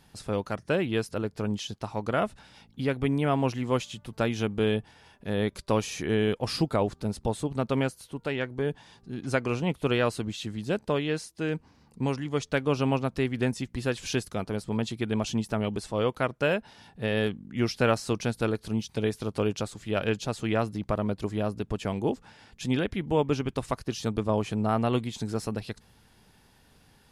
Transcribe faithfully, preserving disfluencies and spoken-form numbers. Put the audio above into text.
swoją kartę, jest elektroniczny tachograf i jakby nie ma możliwości tutaj, żeby ktoś oszukał w ten sposób, natomiast tutaj jakby zagrożenie, które ja osobiście widzę, to jest możliwość tego, że można w tej ewidencji wpisać wszystko, natomiast w momencie, kiedy maszynista miałby swoją kartę, już teraz są często elektroniczne rejestratory czasów, czasu jazdy i parametrów jazdy pociągów, czy nie lepiej byłoby, żeby to faktycznie odbywało się na analogicznych zasadach jak